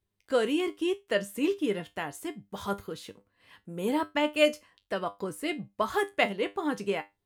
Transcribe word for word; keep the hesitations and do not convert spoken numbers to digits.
Courier کی ترسیل کی رفتار سے بہت خوش ہوں۔ میرا پیکیج توقع سے بہت پہلے پہنچ گیا!